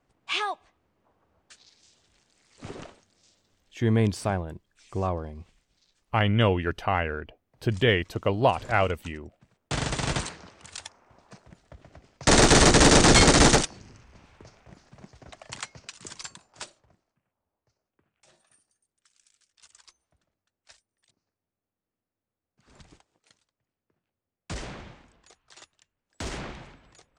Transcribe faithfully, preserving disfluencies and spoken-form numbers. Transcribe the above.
Help! She remained silent, glowering. I know you're tired. Today took a lot out of you.